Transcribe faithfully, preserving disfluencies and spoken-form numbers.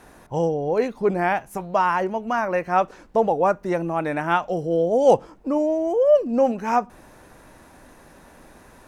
โอ้ยคุณฮะสบายมากๆเลยครับต้องบอกว่าเตียงนอนเนี่ยนะฮะโอ้โหนุ่มนุ่มครับ